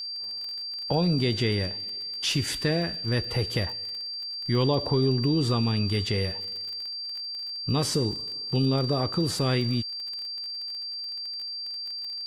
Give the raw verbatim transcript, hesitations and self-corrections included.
On geceye, çifte ve teke, yola koyulduğu zaman geceye. Nasıl bunlarda akıl sahibi